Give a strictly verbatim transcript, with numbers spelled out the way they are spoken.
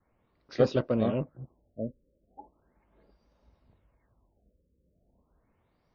Ska jag släppa ner den? Ja.